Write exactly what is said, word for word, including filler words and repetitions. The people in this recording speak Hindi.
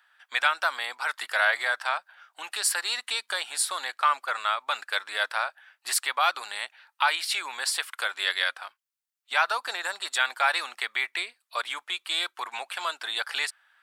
मेदांता में भर्ती कराया गया था। उनके शरीर के कई हिस्सों ने काम करना बंद कर दिया था, जिसके बाद उन्हें आईसीयू में शिफ्ट कर दिया गया था। यादव के निधन की जानकारी उनके बेटे और यूपी के पूर्व मुख्यमंत्री अखिलेश